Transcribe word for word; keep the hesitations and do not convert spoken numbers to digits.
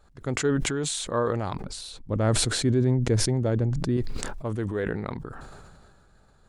The contributors are anonymous, but I have succeeded in guessing the identity of the greater number.